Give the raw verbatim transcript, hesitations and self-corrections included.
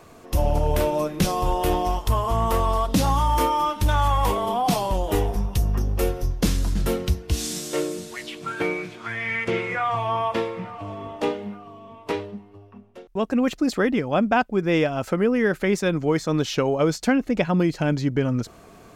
Oh no, no, no. Witch Blues Radio. Welcome to Witch Blues Radio. I'm back with a uh, familiar face and voice on the show. I was trying to think of how many times you've been on this.